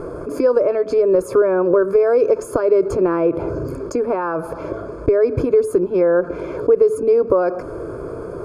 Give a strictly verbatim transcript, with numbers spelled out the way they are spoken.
Feel the energy in this room. We're very excited tonight to have Barry Peterson here with his new book,